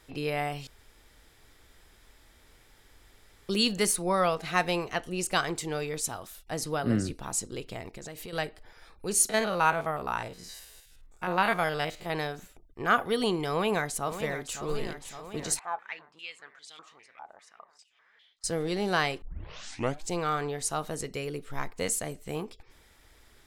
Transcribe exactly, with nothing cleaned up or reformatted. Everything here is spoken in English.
Yeah. Leave this world having at least gotten to know yourself as well mm. as you possibly can. Because I feel like we spend a lot of our lives, a lot of our life kind of not really knowing ourselves very our truly. Ourselves, we just have ideas and presumptions about ourselves. So really like reflecting on yourself as a daily practice, I think,